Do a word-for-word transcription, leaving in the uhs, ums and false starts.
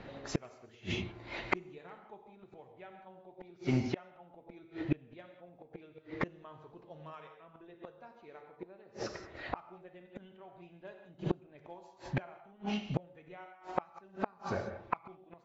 se va sfârși. Când eram copil, vorbeam ca un copil, simțeam ca un copil, gândeam ca un copil. Când m-am făcut o mare, am lepădat ce era copilăresc. Acum vedem într-o oglindă, în chip întunecos, dar atunci vom vedea față în față. Acum cunosc